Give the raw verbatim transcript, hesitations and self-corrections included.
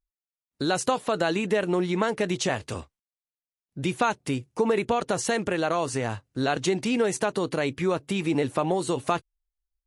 La stoffa da leader non gli manca di certo. Difatti, come riporta sempre la Rosea, l'argentino è stato tra i più attivi nel famoso